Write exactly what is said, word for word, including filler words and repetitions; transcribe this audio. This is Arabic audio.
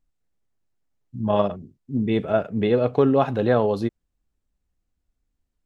ما بيبقى بيبقى كل واحدة ليها وظيفة.